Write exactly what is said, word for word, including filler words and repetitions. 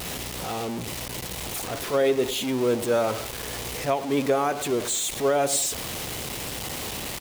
Um, I pray that you would uh, help me, God, to express